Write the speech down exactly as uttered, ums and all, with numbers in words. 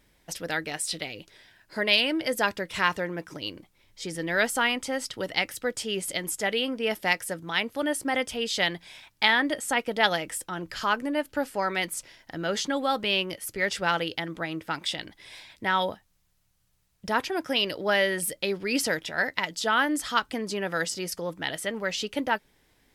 with our guest today. Her name is Doctor Catherine McLean. She's a neuroscientist with expertise in studying the effects of mindfulness meditation and psychedelics on cognitive performance, emotional well-being, spirituality, and brain function. Now, Doctor McLean was a researcher at Johns Hopkins University School of Medicine, where she conducted